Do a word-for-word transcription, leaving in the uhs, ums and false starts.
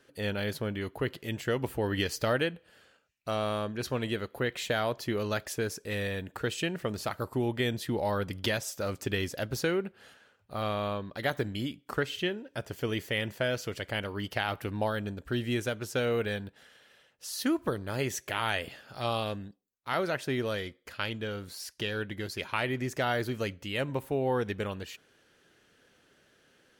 And I just want to do a quick intro before we get started. Um, just want to give a quick shout to Alexis and Christian from the Soccer Cooligans, who are the guests of today's episode. Um, I got to meet Christian at the Philly Fan Fest, which I kind of recapped with Martin in the previous episode, and super nice guy. Um, I was actually like kind of scared to go say hi to these guys. We've like D M'd before. They've been on the show.